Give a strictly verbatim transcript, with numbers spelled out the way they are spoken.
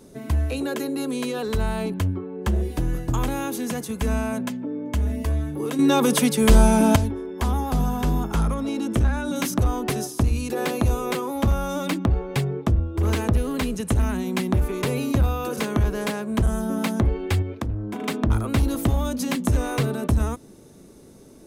Ain't nothing to me alive. All the options that you got would never treat you right. Oh, I don't need a telescope to see that you're the one, but I do need your time, and if it ain't yours, I'd rather have none. I don't need a fortune teller to tell